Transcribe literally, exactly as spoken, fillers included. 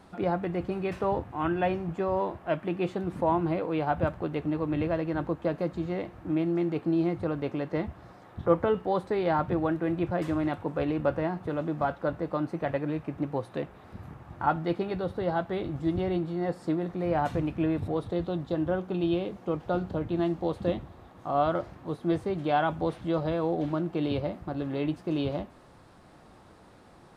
यहाँ पे देखेंगे तो ऑनलाइन जो एप्लीकेशन फॉर्म है वो यहाँ पे आपको देखने को मिलेगा, लेकिन आपको क्या क्या चीज़ें मेन मेन देखनी है चलो देख लेते हैं। टोटल पोस्ट है यहाँ पे एक सौ पच्चीस जो मैंने आपको पहले ही बताया। चलो अभी बात करते हैं कौन सी कैटेगरी कितनी पोस्ट है। आप देखेंगे दोस्तों यहाँ पे जूनियर इंजीनियर सिविल के लिए यहाँ पे निकली हुई पोस्ट है। तो जनरल के लिए टोटल उनतालीस पोस्ट है और उसमें से ग्यारह पोस्ट जो है वो वुमन के लिए है, मतलब लेडीज़ के लिए है।